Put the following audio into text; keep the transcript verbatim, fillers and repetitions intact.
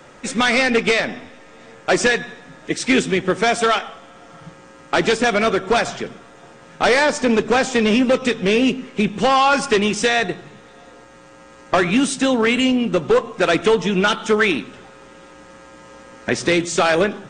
Raised my hand again. I said, excuse me, Professor, I, I just have another question. I asked him the question, and he looked at me, he paused, and he said, are you still reading the book that I told you not to read? I stayed silent.